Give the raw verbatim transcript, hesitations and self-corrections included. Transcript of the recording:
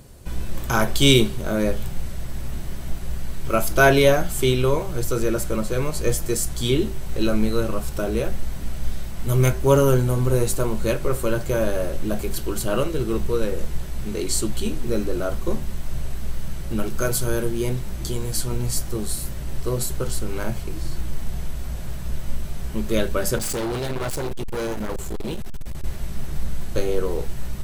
Aquí, a ver, Raftalia, Filo, estas ya las conocemos. Este es Kill, el amigo de Raftalia. No me acuerdo el nombre de esta mujer, pero fue la que, la que expulsaron del grupo de, de Izuki, del del arco. No alcanzo a ver bien quiénes son estos dos personajes. Aunque al parecer se unen más al equipo de Naofumi, pero